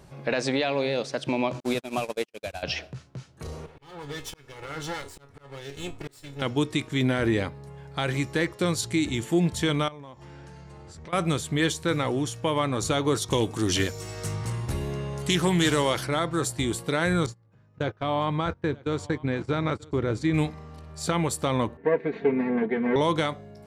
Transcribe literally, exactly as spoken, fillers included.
razvijalo je, sad smo u jednoj malo većoj garaži. Malo veća garaža zapravo je impresivna butik vinarija, arhitektonski i funkcionalno, skladno smještena u uspavano zagorsko okružje. Tihomirova hrabrost i ustrajnost da kao amater dosegne zanatsku razinu samostalnog profesionalnog enologa